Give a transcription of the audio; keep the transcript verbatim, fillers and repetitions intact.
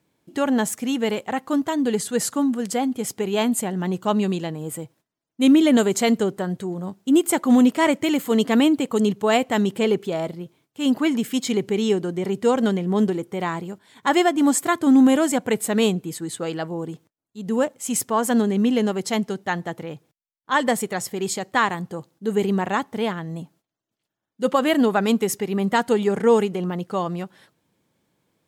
Torna a scrivere raccontando le sue sconvolgenti esperienze al manicomio milanese. Nel millenovecentottantuno inizia a comunicare telefonicamente con il poeta Michele Pierri, che in quel difficile periodo del ritorno nel mondo letterario aveva dimostrato numerosi apprezzamenti sui suoi lavori. I due si sposano nel millenovecentottantatré. Alda si trasferisce a Taranto, dove rimarrà tre anni. Dopo aver nuovamente sperimentato gli orrori del manicomio,